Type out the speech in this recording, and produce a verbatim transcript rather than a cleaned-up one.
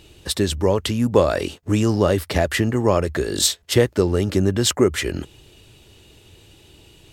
This is brought to you by Real Life Captioned Eroticas. Check the link in the description.